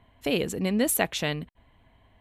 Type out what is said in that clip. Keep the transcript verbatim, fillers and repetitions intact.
phase. And in this section,